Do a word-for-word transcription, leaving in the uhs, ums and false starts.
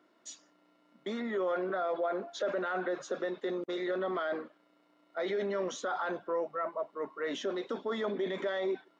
billion, uh, seven hundred seventeen million naman, ayun yung sa unprogrammed appropriation. Ito po yung binigay